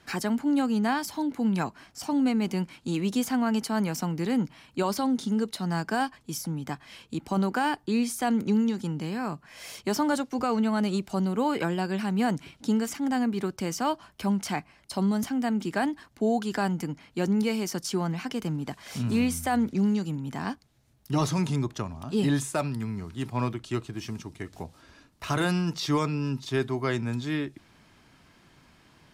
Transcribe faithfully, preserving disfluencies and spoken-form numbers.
가정폭력이나 성폭력, 성매매 등 이 위기 상황에 처한 여성들은 여성 긴급 전화가 있습니다. 이 번호가 일삼육육인데요. 여성가족부가 운영하는 이 번호로 연락을 하면 긴급 상담을 비롯해서 경찰, 전문 상담기관, 보호기관 등 연계해서 지원을 하게 됩니다. 음. 일삼육육입니다. 여성 긴급전화 예. 일삼육육. 이 번호도 기억해 두시면 좋겠고 다른 지원 제도가 있는지